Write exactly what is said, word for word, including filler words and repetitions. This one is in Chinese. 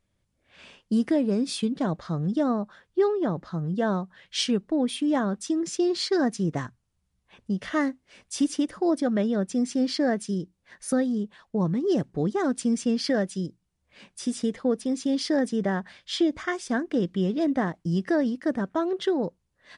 一个人寻找朋友、拥有朋友是不需要精心设计的。你看，奇奇兔就没有精心设计，所以我们也不要精心设计。奇奇兔精心设计的是他想给别人的一个一个的帮助，